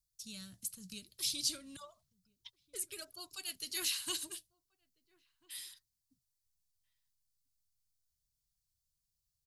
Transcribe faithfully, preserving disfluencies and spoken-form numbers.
Tía, ¿estás bien? Y yo, no, es que no puedo ponerte a llorar.